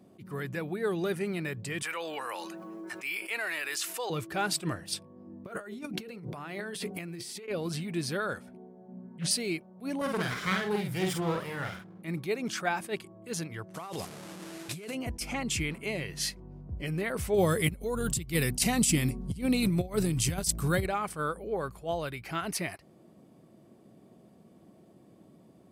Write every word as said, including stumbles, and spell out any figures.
secret that we are living in a digital world. The internet is full of customers. But are you getting buyers and the sales you deserve? You see, we live in a highly visual era, and getting traffic isn't your problem. Getting attention is. And therefore, in order to get attention, you need more than just great offer or quality content.